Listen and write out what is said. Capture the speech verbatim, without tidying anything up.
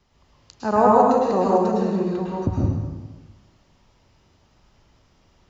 роботы тоботы ютуб